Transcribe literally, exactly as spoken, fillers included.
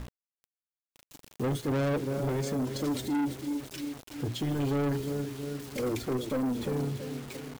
Roasted out, nice and toasty. The cheese are, are toast on the too.